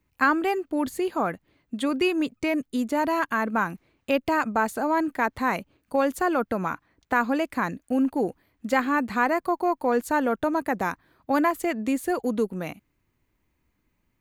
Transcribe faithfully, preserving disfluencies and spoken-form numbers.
ᱟᱢᱨᱮᱱ ᱯᱩᱲᱥᱤ ᱦᱚᱲ ᱡᱩᱫᱤ ᱢᱤᱫᱴᱟᱝ ᱤᱡᱟᱨᱟ ᱟᱨᱵᱟᱝ ᱮᱴᱟᱜ ᱵᱟᱥᱟᱣᱟᱱ ᱠᱟᱛᱷᱟᱭ ᱠᱚᱞᱥᱟᱞᱚᱴᱚᱢᱟ, ᱛᱟᱦᱚᱞᱮ ᱠᱷᱟᱱ ᱩᱱᱠᱩ ᱡᱟᱦᱟᱸ ᱫᱷᱟᱨᱟ ᱠᱚᱠᱚ ᱠᱚᱞᱥᱟ ᱞᱚᱴᱚᱢ ᱟᱠᱟᱫᱟ ᱚᱱᱟ ᱥᱮᱪ ᱫᱤᱥᱟᱹ ᱩᱫᱩᱜᱽ ᱢᱮ ᱾